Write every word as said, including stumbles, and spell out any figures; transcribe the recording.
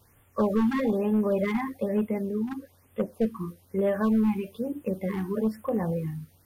Hogeia lehengo erara egiten dugu etxeko legainarekin eta egurrezko labean.